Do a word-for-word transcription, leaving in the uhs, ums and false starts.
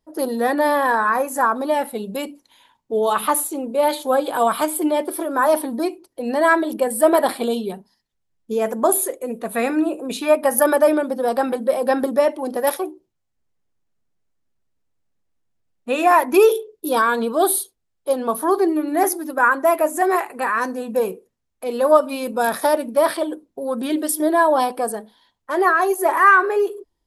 اللي انا عايزه اعملها في البيت واحسن بيها شويه او احس ان هي تفرق معايا في البيت ان انا اعمل جزمه داخليه. هي بص انت فاهمني، مش هي الجزمه دايما بتبقى جنب الب... جنب الباب وانت داخل. هي دي. يعني بص، المفروض ان الناس بتبقى عندها جزمه ج- عند الباب، اللي هو بيبقى خارج داخل وبيلبس منها وهكذا. انا عايزه اعمل